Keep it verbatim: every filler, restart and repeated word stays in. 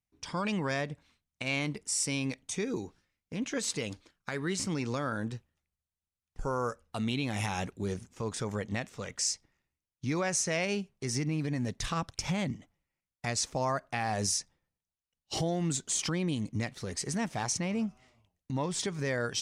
Turning Red, and Sing two. Interesting. I recently learned, per a meeting I had with folks over at Netflix, U S A isn't even in the top ten as far as homes streaming Netflix. Isn't that fascinating? Most of their